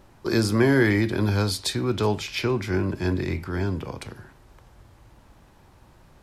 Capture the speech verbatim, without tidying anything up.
is married and has two adult children and a granddaughter.